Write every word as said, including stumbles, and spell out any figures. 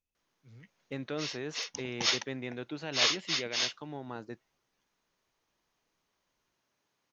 Ujú. Entonces, eh, dependiendo de tu salario, si ya ganas como más de